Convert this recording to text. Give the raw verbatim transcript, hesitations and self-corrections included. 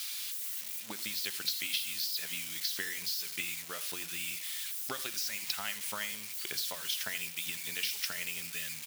with these different species, have you experienced it being roughly the roughly the same time frame as far as training, begin initial training, and then